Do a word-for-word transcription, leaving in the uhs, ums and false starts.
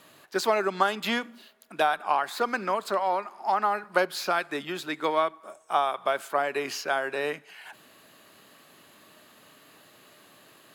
Just want to remind you that our sermon notes are all on our website. They usually go up uh, by Friday, Saturday.